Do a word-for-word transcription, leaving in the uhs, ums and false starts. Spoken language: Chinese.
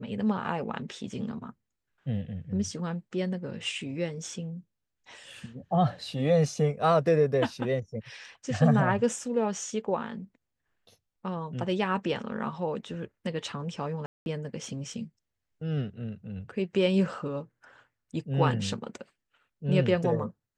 没那么爱玩皮筋了嘛。嗯嗯嗯，你们喜欢编那个许愿星，许啊许愿星啊，对对对，许愿星，就是拿一个塑料吸管，嗯，把嗯它压扁了，然后就是那个长条用来编那个星星，嗯嗯嗯可以编一盒、一罐什嗯么的。你也嗯，对。编过吗？